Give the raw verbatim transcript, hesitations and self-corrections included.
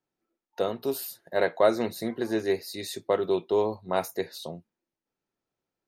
Tantos era quase um simples exercício para o doutor Masterson.